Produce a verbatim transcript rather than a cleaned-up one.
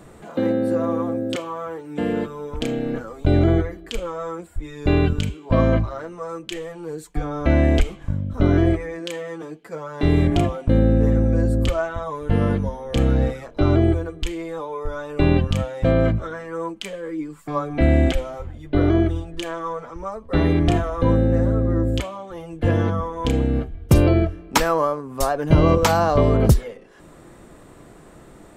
I dumped on you, now you're confused. While I'm up in the sky, higher than a kite, on a nimbus cloud. I'm alright, I'm gonna be alright, alright. I don't care, you fucked me up, you brought me down. I'm up right now, never falling down. Now I'm vibing hella loud.